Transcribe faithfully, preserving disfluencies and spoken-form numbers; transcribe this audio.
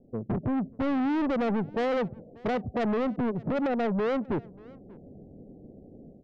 Vocês têm ido nas escolas praticamente semanalmente.